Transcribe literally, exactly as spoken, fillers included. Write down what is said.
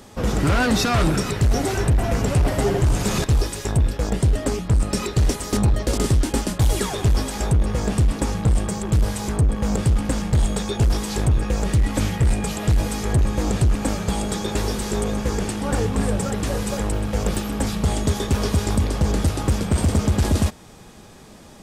لا ان شاء الله.